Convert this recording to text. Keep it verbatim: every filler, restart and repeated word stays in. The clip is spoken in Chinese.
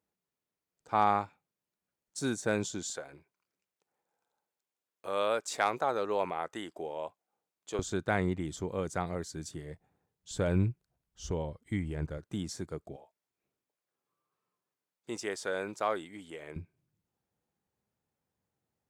他自称是神。而强大的罗马帝国，就是但以理书二章二十节神所预言的第四个国，并且神早已预言，